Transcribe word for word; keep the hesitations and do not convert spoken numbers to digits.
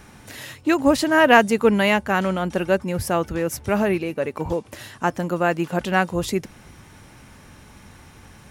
यो घोषणा राज्यको नयाँ कानून अन्तर्गत न्यू साउथ वेल्स प्रहरीले गरेको हो। आतंकवादी घटना घोषित